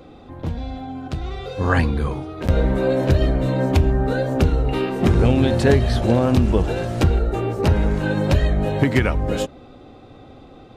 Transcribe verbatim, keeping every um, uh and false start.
Rango. It only takes one bullet. Pick it up, mister.